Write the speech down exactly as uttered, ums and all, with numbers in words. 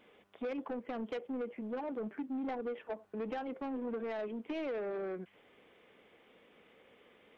qui, elle, concerne quatre mille étudiants, dont plus de mille hors des choix. Le dernier point que je voudrais ajouter, euh,